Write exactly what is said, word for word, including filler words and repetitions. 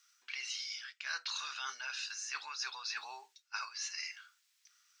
Plaisir quatre-vingt-neuf zéro zéro zéro à Auxerre.